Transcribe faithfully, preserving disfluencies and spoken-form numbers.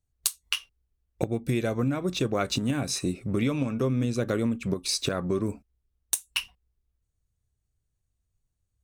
Obupiira buna bukye bwa kinyaasi buri omunda omu maizi agari omu kibokisi kya buru.